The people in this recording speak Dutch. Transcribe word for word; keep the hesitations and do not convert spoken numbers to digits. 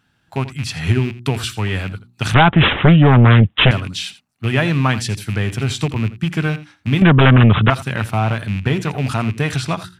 kort iets heel tofs voor je hebben. De gratis Free Your Mind Challenge. Wil jij je mindset verbeteren, stoppen met piekeren, minder belemmerende gedachten ervaren en beter omgaan met tegenslag?